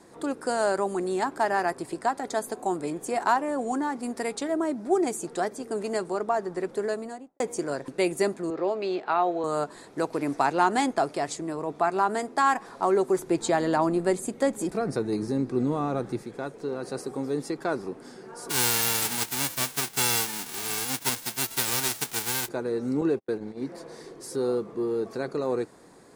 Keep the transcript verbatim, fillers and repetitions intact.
Că România, care a ratificat această convenție, are una dintre cele mai bune situații când vine vorba de drepturile minorităților. De exemplu, romii au locuri în Parlament, au chiar și un europarlamentar, au locuri speciale la universități. Franța, de exemplu, nu a ratificat această convenție cadru. Motivăm faptul că în Constituția lor există prevederi care nu le permit să treacă la o